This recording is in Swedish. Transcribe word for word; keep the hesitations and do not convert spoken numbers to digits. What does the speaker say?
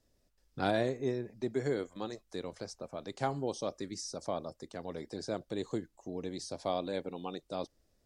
Nej, det behöver man inte i de flesta fall. Det kan vara så att i vissa fall att det kan vara läge, till exempel i sjukvård i vissa fall, även om man inte alltid